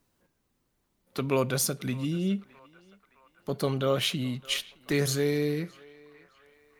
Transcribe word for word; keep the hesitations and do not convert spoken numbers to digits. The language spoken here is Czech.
To bylo deset lidí, potom další čtyři